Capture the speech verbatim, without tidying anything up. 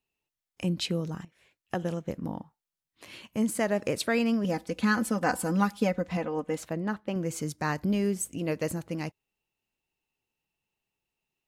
into your life a little bit more. Instead of it's raining, we have to cancel, that's unlucky, I prepared all of this for nothing, this is bad news, you know, there's nothing I